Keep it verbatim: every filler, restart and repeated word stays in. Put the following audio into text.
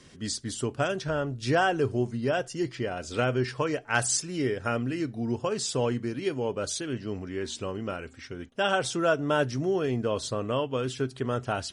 بیست بیست و پنج هم جعل هویت یکی از روش‌های اصلی حمله گروه‌های سایبری وابسته به جمهوری اسلامی معرفی شده. در هر صورت مجموع این داستان‌ها باعث شد که من تصمیم